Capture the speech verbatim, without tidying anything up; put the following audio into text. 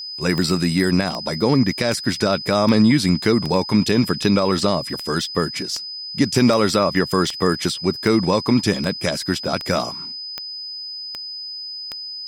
Flavors of the year now by going to Caskers dot com and using code welcome ten for ten dollars off your first purchase. Get ten dollars off your first purchase with code welcome ten at Caskers dot com.